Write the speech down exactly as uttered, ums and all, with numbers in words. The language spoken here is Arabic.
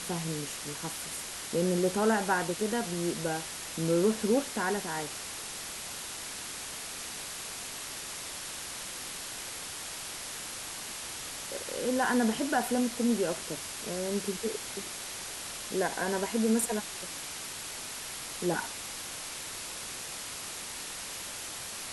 فهم مش بيحفز، لان اللي طالع بعد كده بيبقى نروح روح تعالى تعالى. لا انا بحب افلام الكوميدي اكتر. يعني انت بت- لا انا بحب مثلا. لا